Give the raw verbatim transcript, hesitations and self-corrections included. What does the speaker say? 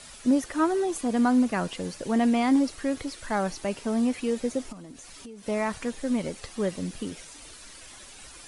It is commonly said among the gauchos that when a man has proved his prowess by killing a few of his opponents, he is thereafter permitted to live in peace.